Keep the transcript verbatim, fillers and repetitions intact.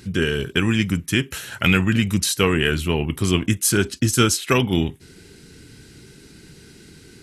the a really good tip and a really good story as well, because of it's a it's a struggle.